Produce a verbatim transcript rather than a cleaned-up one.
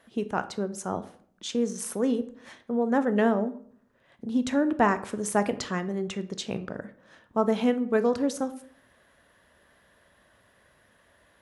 he thought to himself. She is asleep, and will never know. And he turned back for the second time and entered the chamber, while the hen wriggled herself